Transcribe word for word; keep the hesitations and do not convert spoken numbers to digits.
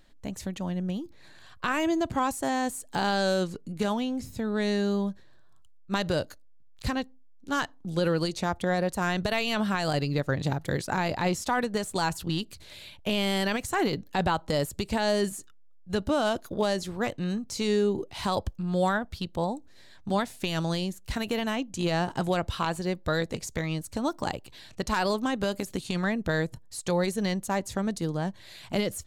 Thanks for joining me. I'm in the process of going through my book, kind of not literally chapter at a time, but I am highlighting different chapters. I, I started this last week, and I'm excited about this because the book was written to help more people, more families kind of get an idea of what a positive birth experience can look like. The title of my book is The Humor in Birth, Stories and Insights from a Doula, and it's